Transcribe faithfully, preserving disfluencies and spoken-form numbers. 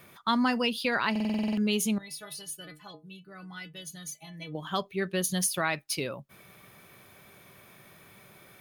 On my way here, I have amazing resources that have helped me grow my business, and they will help your business thrive too.